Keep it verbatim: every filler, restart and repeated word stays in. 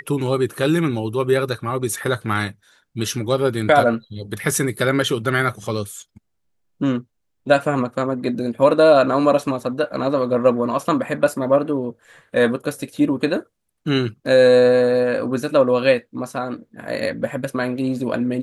طول وهو بيتكلم الموضوع بياخدك معاه وبيسحلك معاه، مش مجرد انت فعلا. بتحس ان الكلام ماشي قدام عينك وخلاص. امم لا، فاهمك فاهمك جدا. الحوار ده انا اول مره اسمع، صدق انا عايز أبقى اجربه. انا اصلا بحب اسمع برضو آه، بودكاست كتير وكده. امم. آه، وبالذات لو لغات مثلا، آه، بحب اسمع انجليزي والماني